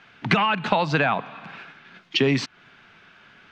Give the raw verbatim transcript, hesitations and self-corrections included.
God calls it out. Jason.